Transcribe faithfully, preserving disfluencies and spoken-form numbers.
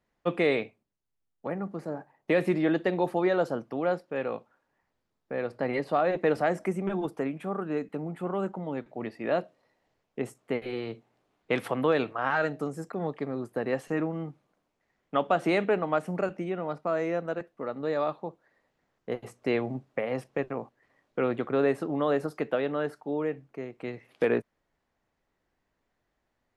Lo que, bueno, pues, ah, te iba a decir, yo le tengo fobia a las alturas, pero pero estaría suave. Pero, ¿sabes qué? Sí me gustaría un chorro, de- tengo un chorro de como de curiosidad. Este, el fondo del mar, entonces como que me gustaría hacer un, no para siempre, nomás un ratillo, nomás para ir a andar explorando ahí abajo, este, un pez, pero, pero yo creo de eso, uno de esos que todavía no descubren, que, que, pero